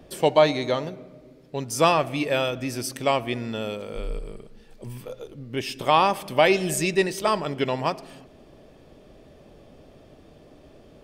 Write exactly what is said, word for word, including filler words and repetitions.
vorbeigegangen und sah, wie er diese Sklavin äh, bestraft, weil sie den Islam angenommen hat.